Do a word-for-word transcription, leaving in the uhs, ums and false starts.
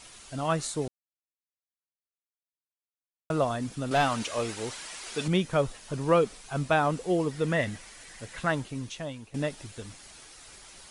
and I saw a line from the lounge oval that Miko had roped and bound all of the men. A clanking chain connected them.